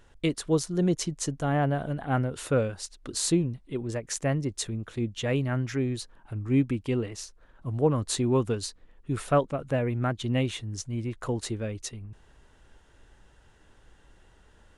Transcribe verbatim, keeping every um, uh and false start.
It was limited to Diana and Anne at first, but soon it was extended to include Jane Andrews and Ruby Gillis and one or two others who felt that their imaginations needed cultivating.